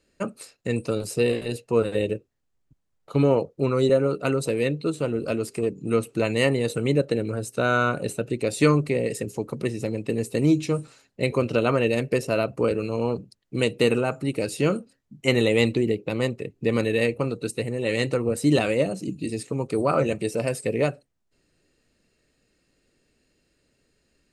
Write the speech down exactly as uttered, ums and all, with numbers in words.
Entonces, poder como uno ir a, lo- a los eventos, a, los a los que los planean y eso, mira, tenemos esta, esta aplicación que se enfoca precisamente en este nicho, encontrar la manera de empezar a poder uno meter la aplicación en el evento directamente, de manera que cuando tú estés en el evento o algo así, la veas y tú dices como que wow, y la empiezas a descargar.